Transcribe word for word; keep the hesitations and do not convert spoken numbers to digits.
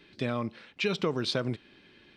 down just over seventy.